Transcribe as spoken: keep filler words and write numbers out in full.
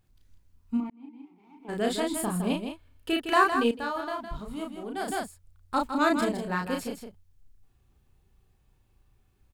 પ્રદર્શન સામે કેટલાક નેતાઓના ભવ્ય બોનસ અપમાનજનક લાગે છે.